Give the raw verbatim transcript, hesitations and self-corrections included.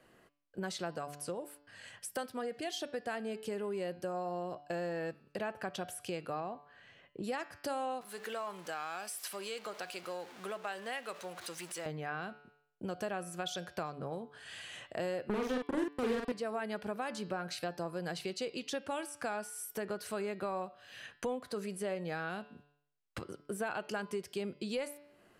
naśladowców. Stąd moje pierwsze pytanie kieruję do y, Radka Czapskiego. Jak to wygląda z twojego takiego globalnego punktu widzenia, no teraz z Waszyngtonu, y, może jakie działania prowadzi Bank Światowy na świecie i czy Polska z tego twojego punktu widzenia za Atlantykiem jest